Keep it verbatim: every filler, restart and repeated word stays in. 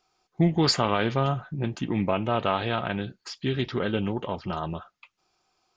Hugo Saraiva nennt die Umbanda daher eine „spirituelle Notaufnahme“.